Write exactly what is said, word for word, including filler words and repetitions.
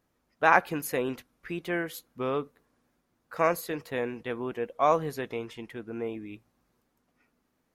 Back in Saint Petersburg, Konstantin devoted all his attention to the navy.